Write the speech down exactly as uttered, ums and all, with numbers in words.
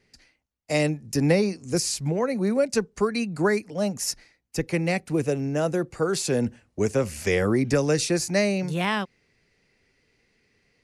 And Danae, this morning we went to pretty great lengths to connect with another person with a very delicious name. Yeah.